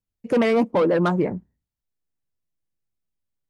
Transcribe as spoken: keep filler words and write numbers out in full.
Que me den spoiler más bien.